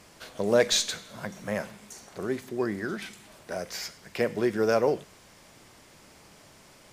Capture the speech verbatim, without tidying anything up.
The next, like, man, thirty-four years? That's, I can't believe you're that old.